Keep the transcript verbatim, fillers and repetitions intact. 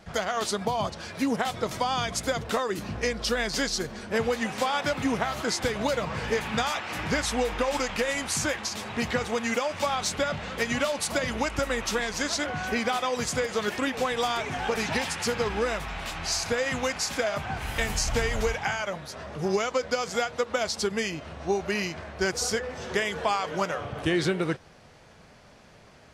To Harrison Barnes, you have to find Steph Curry in transition, and when you find him, you have to stay with him. If not, this will go to game six, because when you don't find Steph and you don't stay with him in transition, he not only stays on the three-point line, but he gets to the rim. Stay with Steph and stay with Adams. Whoever does that the best, to me, will be the six game five winner. Gaze into the